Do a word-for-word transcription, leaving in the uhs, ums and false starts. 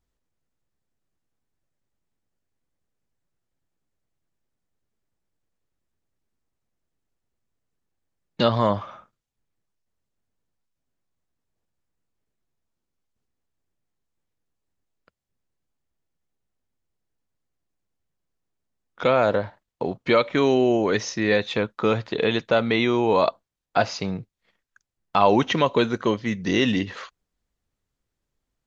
Aham. Cara, o pior que o esse Atia Kurt, ele tá meio a- assim. A última coisa que eu vi dele